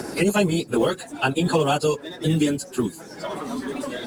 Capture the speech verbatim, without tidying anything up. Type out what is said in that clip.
Can you find me the work An In Colorado Ambient Truth?